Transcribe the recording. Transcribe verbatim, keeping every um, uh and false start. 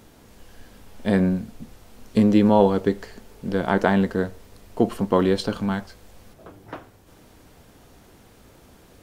En in die mol heb ik de uiteindelijke kop van polyester gemaakt.